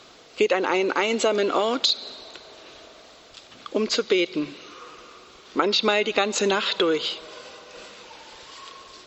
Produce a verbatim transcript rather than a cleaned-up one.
geht an einen einsamen Ort, um zu beten, manchmal die ganze Nacht durch.